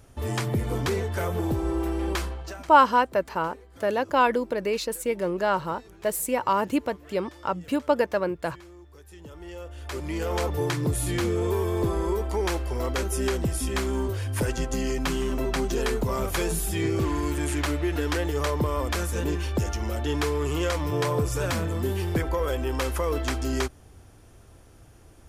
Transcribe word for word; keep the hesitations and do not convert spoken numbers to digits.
पाः तथा तलकाडु प्रदेशस्य गङ्गाः तस्य आधिपत्यम् अभ्युपगतवन्तः।